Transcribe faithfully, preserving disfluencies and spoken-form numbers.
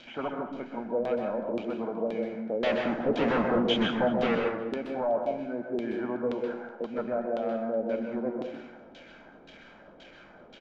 szerokie spektrum działania od różnego rodzaju instalacji fotowoltaicznych, pompy ciepła, innych źródeł odnawiania energii.